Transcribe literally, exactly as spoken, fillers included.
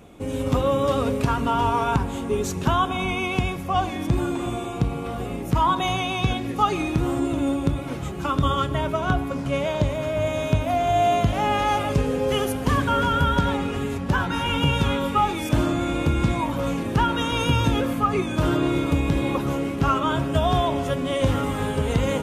Oh, Camera is coming for you, coming for you. Come on, never forget. This Camera is coming for you, coming for you. Come on, knows your name.